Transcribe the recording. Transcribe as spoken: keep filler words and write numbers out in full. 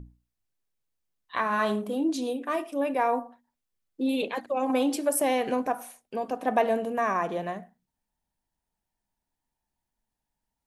Ah, entendi. Ai, que legal. E atualmente você não tá, não tá trabalhando na área, né?